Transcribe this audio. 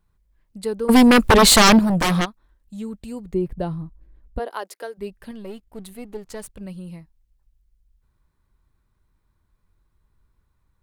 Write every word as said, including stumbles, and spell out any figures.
ਜਦੋਂ ਵੀ ਮੈਂ ਪਰੇਸ਼ਾਨ ਹੁੰਦਾ ਹਾਂ, ਯੂਟਿਊਬ ਦੇਖਦਾ ਹਾਂ, ਪਰ ਅੱਜਕੱਲ੍ਹ ਦੇਖਣ ਲਈ ਕੁੱਝ ਵੀ ਦਿਲਚਸਪ ਨਹੀਂ ਹੈ।